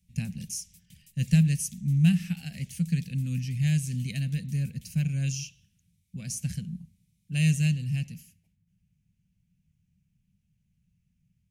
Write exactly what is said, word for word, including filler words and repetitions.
تابلتس. التابلتس ما حققت فكرة انه الجهاز اللي انا بقدر اتفرج واستخدمه. لا يزال الهاتف